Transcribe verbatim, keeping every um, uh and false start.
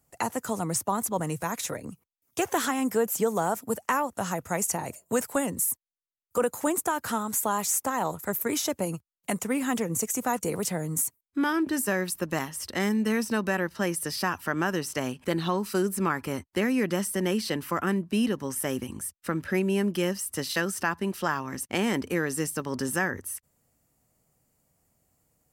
ethical and responsible manufacturing. Get the high-end goods you'll love without the high price tag with Quince. Go to quince.com slash style for free shipping and three sixty-five day returns. Mom deserves the best, and there's no better place to shop for Mother's Day than Whole Foods Market. They're your destination for unbeatable savings, from premium gifts to show-stopping flowers and irresistible desserts.